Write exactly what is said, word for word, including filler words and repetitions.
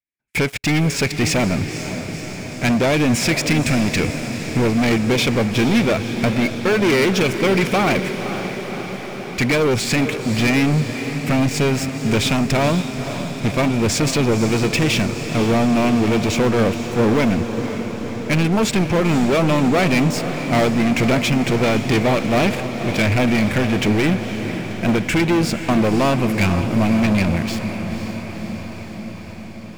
fifteen sixty-seven, and died in sixteen twenty-two. He was made Bishop of Geneva at the early age of thirty-five. Together with Saint Jane Frances de Chantal, he founded the Sisters of the Visitation, a well-known religious order for women. And his most important and well-known writings are the Introduction to the Devout Life, which I highly encourage you to read, and the Treatise on the Love of God, among many others.